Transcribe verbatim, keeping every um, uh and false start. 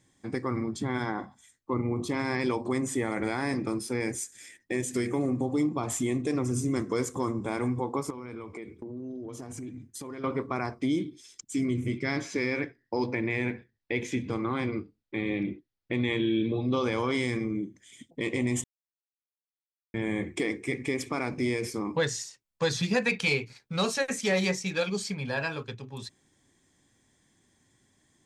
con mucha, con mucha elocuencia, ¿verdad? Entonces, estoy como un poco impaciente. No sé si me puedes contar un poco sobre lo que tú, o sea, si- sobre lo que para ti significa ser o tener éxito, ¿no? En, en, en el mundo de hoy, en, en, en este, ¿qué, qué, qué es para ti eso? Pues, pues fíjate que no sé si haya sido algo similar a lo que tú pusiste.